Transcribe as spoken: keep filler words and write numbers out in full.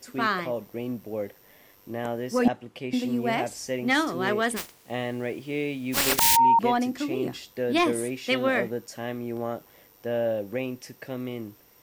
tweet Five. called Rainboard. Now this Were application you, you have settings no, to I it, wasn't. And right here you basically get Born to change the yes, duration of the time you want the rain to come in.